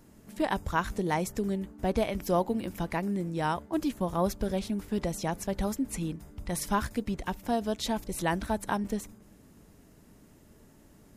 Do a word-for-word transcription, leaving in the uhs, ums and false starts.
für erbrachte Leistungen bei der Entsorgung im vergangenen Jahr und die Vorausberechnung für das Jahr zweitausendzehn. Das Fachgebiet Abfallwirtschaft des Landratsamtes